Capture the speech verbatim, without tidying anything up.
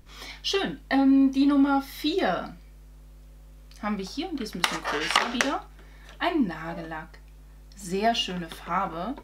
Schön. Ähm, die Nummer vier haben wir hier, und die ist ein bisschen größer wieder. Ein Nagellack. Sehr schöne Farbe.